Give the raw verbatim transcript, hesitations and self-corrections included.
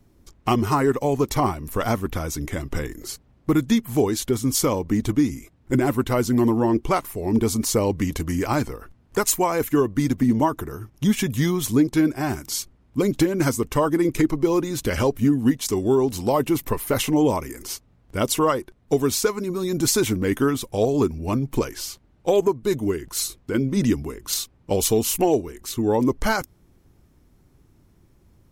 I'm hired all the time for advertising campaigns. But a deep voice doesn't sell B two B, and advertising on the wrong platform doesn't sell B two B either. That's why if you're a B two B marketer, you should use LinkedIn ads. LinkedIn has the targeting capabilities to help you reach the world's largest professional audience. That's right, over seventy million decision makers all in one place. All the big wigs, then medium wigs, also small wigs who are on the path.